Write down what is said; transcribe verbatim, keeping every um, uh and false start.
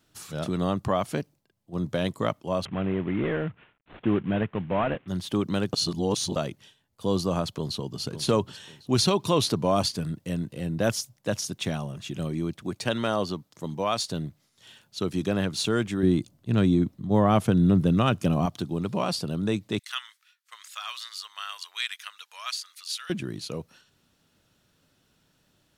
yeah. to a nonprofit, went bankrupt, lost money every year. Stewart Medical bought it, and then Stewart Medical lost the site, closed the hospital, and sold the site. So we're so close to Boston, and, and that's that's the challenge. You know, you we're ten miles from Boston, so if you're going to have surgery, you know, you more often than not going to opt to go into Boston. I mean, they they come from thousands of miles away to come to Boston for surgery. So